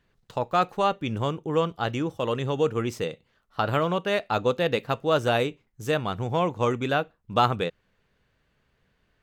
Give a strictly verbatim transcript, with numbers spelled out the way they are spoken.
থকা খোৱা পিন্ধন উৰণ আদিও সলনি হ'ব ধৰিছে সাধাৰণতে আগতে দেখা পোৱা যায় যে মানুহৰ ঘৰবিলাক বাঁহ-বেত